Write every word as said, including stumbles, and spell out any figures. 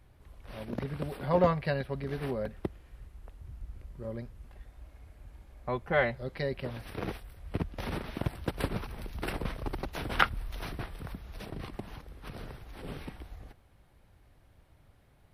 Uh, we'll give you the, hold on, Kenneth, we'll give you the word. Rolling. Okay. Okay, Kenneth.